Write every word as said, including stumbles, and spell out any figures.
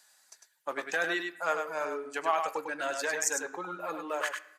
وبالتالي الجماعة تقول بأنها جائزة لكل